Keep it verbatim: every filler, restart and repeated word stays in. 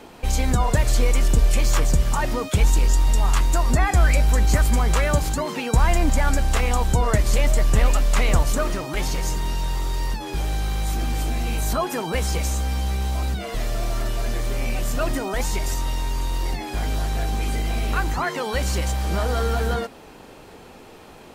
All that shit is fictitious, I blow kisses. Don't matter if we're just more rails, we'll be lining down the pail for a chance to fill a pail. So delicious, so delicious, so delicious. I'm Cardelicious, la la la la.